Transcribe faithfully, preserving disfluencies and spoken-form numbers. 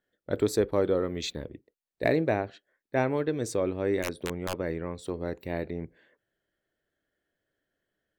و توسعه پایدار رو میشنوید. در این بخش در مورد مثال‌هایی از دنیا و ایران صحبت کردیم